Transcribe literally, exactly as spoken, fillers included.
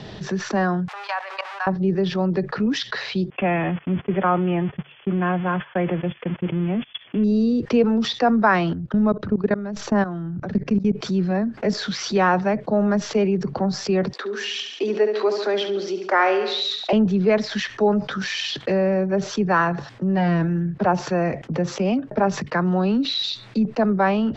nomeadamente na Avenida João da Cruz, que fica integralmente destinada à Feira das Cantarinhas. E temos também uma programação recreativa associada com uma série de concertos e de atuações musicais em diversos pontos uh, da cidade, na Praça da Sé, Praça Camões e também